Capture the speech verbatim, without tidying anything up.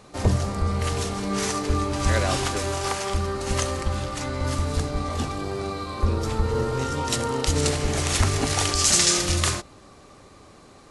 got altitude.